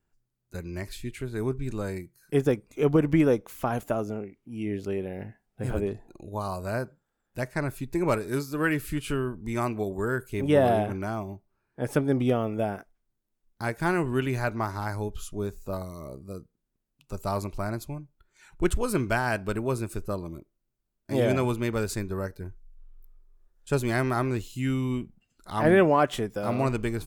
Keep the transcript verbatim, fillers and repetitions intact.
the next futurist, it would be like it's like it would be like five thousand years later. Like yeah, how they, wow, that that kind of you think about it, it was already future beyond what we're capable yeah. of even now, and something beyond that. I kind of really had my high hopes with uh, the the Thousand Planets one, which wasn't bad, but it wasn't Fifth Element, and yeah. even though it was made by the same director. Trust me, I'm I'm the huge. I'm, I didn't watch it though. I'm one of the biggest